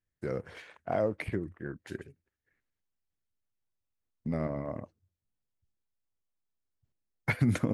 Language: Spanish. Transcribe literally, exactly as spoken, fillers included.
Ya. Ah, ok, ok, ok. No, no,